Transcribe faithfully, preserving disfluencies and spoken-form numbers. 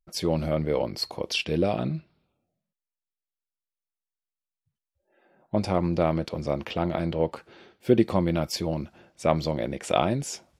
Aktion hören wir uns kurz Stille an und haben damit unseren Klangeindruck für die Kombination Samsung N X eins